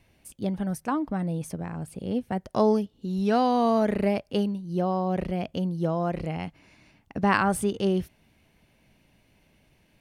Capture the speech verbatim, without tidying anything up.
een van ons klankmanne hier so by L C F, wat al jare en jare en jare by L C F